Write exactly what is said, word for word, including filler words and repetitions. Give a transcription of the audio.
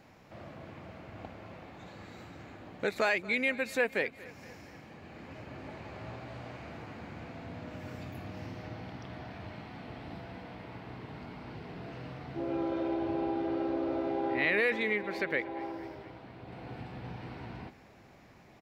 Looks like Union Pacific. And it is Union Pacific.